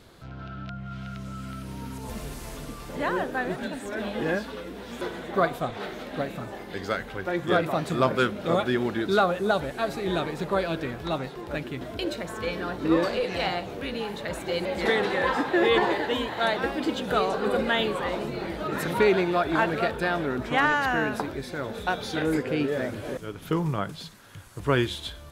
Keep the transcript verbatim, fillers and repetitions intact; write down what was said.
Yeah, very interesting. Yeah? Great fun. Great fun. Exactly. Great yeah. fun to love the, love right? the audience. Love it, love it. Absolutely love it. It's a great idea. Love it. Thank you. Interesting, I thought. Yeah, it, yeah really interesting. It's really good. Really good. The, like, the footage you got was amazing. It's a feeling like you want to get down there and try yeah. and experience it yourself. Absolutely. That's the key yeah. thing. The film nights have raised